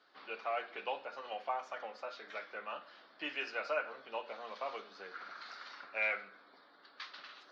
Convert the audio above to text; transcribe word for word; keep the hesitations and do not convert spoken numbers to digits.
le travail que d'autres personnes vont faire sans qu'on le sache exactement, puis vice-versa, la personne qu'une autre personne va faire va nous aider. Euh,